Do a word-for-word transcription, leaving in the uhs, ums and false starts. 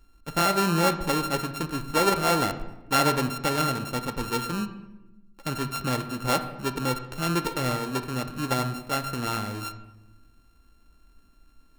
If I were in your place, I should simply throw it all up, rather than stay on in such a position, answered Smartypants with the most candid air, looking at Ivan's flashing eyes.